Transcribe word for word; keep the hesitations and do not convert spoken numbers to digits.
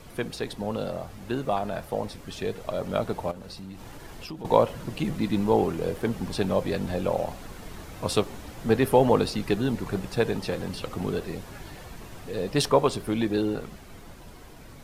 fem seks måneder vedvarende er foran sit budget og er mørkegrøn og sige, super godt, du giver lige din mål femten procent op i anden halvår. Og så med det formål at sige, kan vide, om du kan tage den challenge og komme ud af det. Det skubber selvfølgelig ved,